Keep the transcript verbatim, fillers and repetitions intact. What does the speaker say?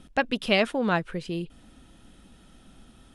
But be careful, my pretty.